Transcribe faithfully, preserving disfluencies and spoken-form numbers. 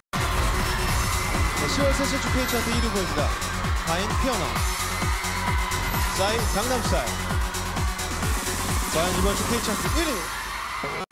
시월 세션 주페이 차트 일 위 후보입니다. 가인 피어나, 싸이 강남스타일. 과연 이번 주페이 차트 일 위